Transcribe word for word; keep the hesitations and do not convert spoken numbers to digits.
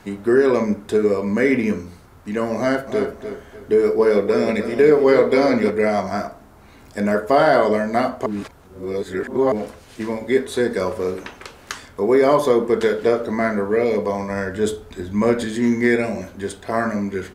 You grill them to a medium. You don't have to do it well done. If you do it well done, you'll dry them out. And they're foul, they're not, you won't get sick off of it. But we also put that Duck Commander rub on there just as much as you can get on it. Just turn them just